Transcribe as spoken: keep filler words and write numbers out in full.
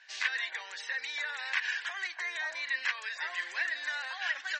Shawty gon' set me up. Only thing I need to know is if you wet enough. I'm